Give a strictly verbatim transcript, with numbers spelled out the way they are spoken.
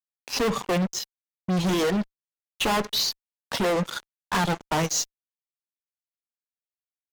lluwchwynt, mihên, jobs, clywch, arfbais.